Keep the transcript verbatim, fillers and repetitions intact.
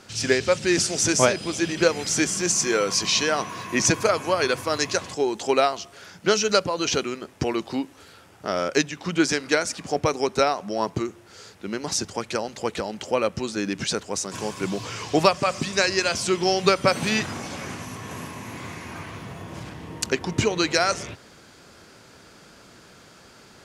S'il n'avait pas payé son C C ouais. et posé l'I B avant le C C, c'est euh, cher. Et il s'est fait avoir, il a fait un écart trop, trop large. Bien joué de la part de Shadoun, pour le coup. Euh, et du coup, deuxième gaz qui prend pas de retard. Bon, un peu. De mémoire, c'est trois quarante, trois quarante-trois. La pause, il est plus à trois cinquante. Mais bon, on va pas pinailler la seconde, papy. Et coupure de gaz.